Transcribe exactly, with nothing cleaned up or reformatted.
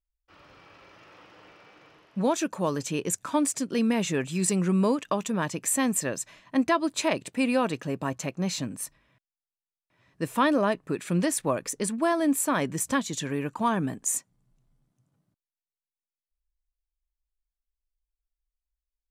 Water quality is constantly measured using remote automatic sensors and double-checked periodically by technicians. The final output from this works is well inside the statutory requirements.